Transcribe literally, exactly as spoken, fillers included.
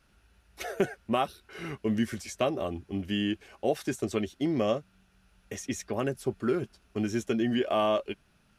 mache und wie fühlt es sich dann an? Und wie oft ist dann so nicht immer, es ist gar nicht so blöd. Und es ist dann irgendwie ein